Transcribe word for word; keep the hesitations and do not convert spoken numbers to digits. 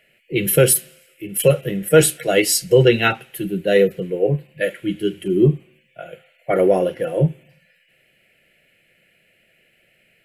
in first in, in first place, building up to the day of the Lord, that we did do uh, quite a while ago.